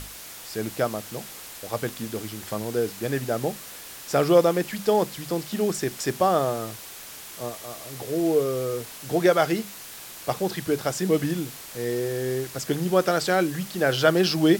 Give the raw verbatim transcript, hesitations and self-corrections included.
C'est le cas maintenant. On rappelle qu'il est d'origine finlandaise, bien évidemment. C'est un joueur d'un mètre quatre-vingts, quatre-vingts kilos. C'est, c'est pas un, un, un gros, euh, gros gabarit. Par contre, il peut être assez mobile. Et... Parce que le niveau international, lui qui n'a jamais joué,